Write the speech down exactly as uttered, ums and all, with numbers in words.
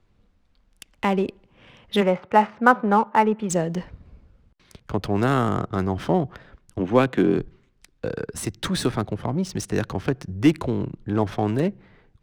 Allez, je laisse place maintenant à l'épisode. Quand on a un, un enfant, on voit que euh, c'est tout sauf un conformisme. C'est-à-dire qu'en fait, dès que l'enfant naît,